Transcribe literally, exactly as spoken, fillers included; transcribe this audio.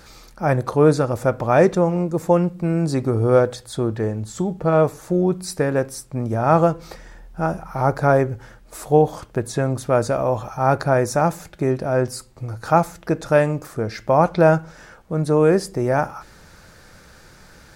eine größere Verbreitung gefunden. Sie gehört zu den Superfoods der letzten Jahre. Acai-Frucht bzw. auch Acai-Saft gilt als Kraftgetränk für Sportler und so ist der